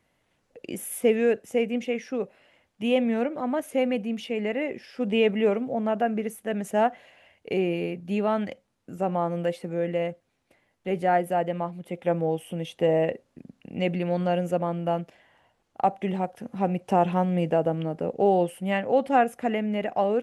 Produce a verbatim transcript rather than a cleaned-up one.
seviyor sevdiğim şey şu diyemiyorum ama sevmediğim şeyleri şu diyebiliyorum. Onlardan birisi de mesela e, divan zamanında işte böyle Recaizade Mahmut Ekrem olsun, işte ne bileyim onların zamanından Abdülhamit Tarhan mıydı adamın adı? O olsun. Yani o tarz kalemleri ağır